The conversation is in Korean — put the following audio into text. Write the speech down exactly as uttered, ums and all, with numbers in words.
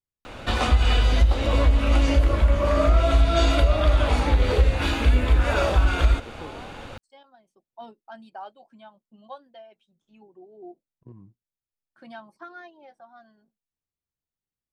제일만 있어. 어, 아니 나도 그냥 본 건데 비디오로 음. 그냥 상하이에서 한